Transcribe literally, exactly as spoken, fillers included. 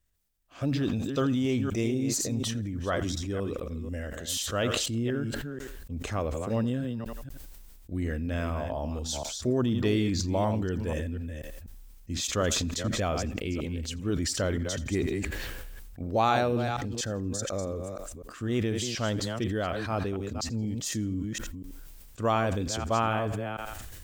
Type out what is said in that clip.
one hundred thirty-eight days into the Writers Guild of America strike here in California. We are now almost forty days longer than the strike in two thousand eight, and it's really starting to get wild in terms of creatives trying to figure out how they will continue to thrive and survive